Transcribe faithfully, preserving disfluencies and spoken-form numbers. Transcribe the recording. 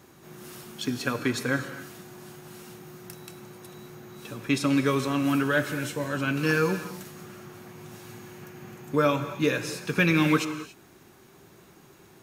See the tailpiece there? Tailpiece only goes on one direction as far as I know. Well, yes, depending on which